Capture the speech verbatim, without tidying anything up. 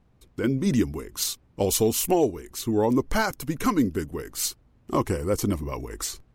then medium wigs, also small wigs who are on the path to becoming big wigs. Okay, that's enough about wigs.